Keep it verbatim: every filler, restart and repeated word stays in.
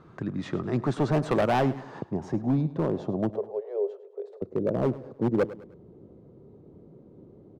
televisione. E in questo senso la RAI mi ha seguito e sono molto orgoglioso di questo, perché la RAI, come dire,